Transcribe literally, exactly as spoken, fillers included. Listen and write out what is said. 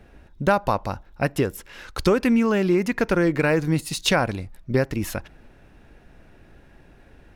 «Да, папа. Отец. Кто эта милая леди, которая играет вместе с Чарли?» Беатриса.